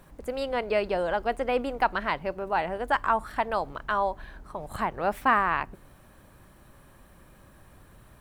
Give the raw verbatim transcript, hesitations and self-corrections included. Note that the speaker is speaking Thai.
จะมีเงินเยอะๆแล้วก็จะได้บินกลับมาหาเธอบ่อยๆเธอก็จะเอาขนมเอาของขวัญมาฝาก